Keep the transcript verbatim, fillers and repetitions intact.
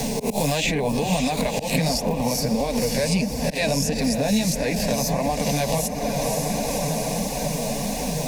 Начали у дома на Кропоткина сто двадцать два дробь один. Рядом с этим зданием стоит трансформаторная подстанция.